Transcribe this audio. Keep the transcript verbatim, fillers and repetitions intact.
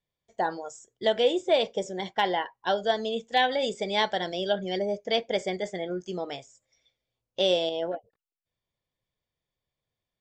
Estamos. Lo que dice es que es una escala autoadministrable diseñada para medir los niveles de estrés presentes en el último mes. Eh, bueno,